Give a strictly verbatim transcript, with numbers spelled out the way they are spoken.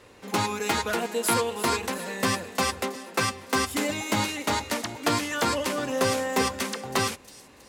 Cuore batte solo per te. Yeah.